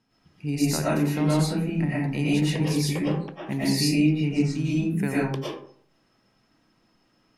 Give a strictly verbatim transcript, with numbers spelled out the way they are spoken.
He studied philosophy and ancient history and received his D Phil.